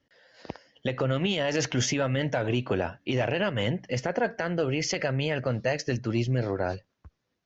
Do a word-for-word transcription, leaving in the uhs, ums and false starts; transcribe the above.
L'economia és exclusivament agrícola i darrerament està tractant d'obrir-se camí al context del turisme rural.